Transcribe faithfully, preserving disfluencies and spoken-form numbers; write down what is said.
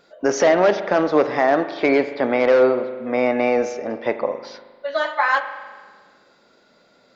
The sandwich comes with ham, cheese, tomatoes, mayonnaise, and pickles. Would you like fries?